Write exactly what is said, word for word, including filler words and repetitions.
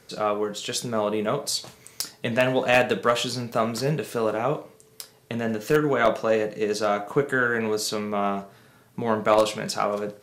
uh, where it's just the melody notes. And then we'll add the brushes and thumbs in to fill it out. And then the third way I'll play it is uh, quicker and with some uh, more embellishments out of it.